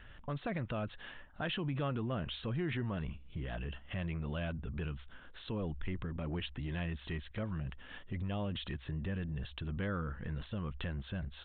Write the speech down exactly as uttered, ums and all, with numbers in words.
On second thoughts, I shall be gone to lunch, so here's your money," he added, handing the lad the bit of soiled paper by which the United States government acknowledged its indebtedness to the bearer in the sum of ten cents.